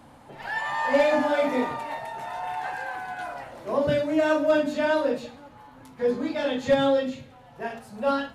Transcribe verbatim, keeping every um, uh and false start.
Abe Lincoln. Only we have one challenge, because we got a challenge that's not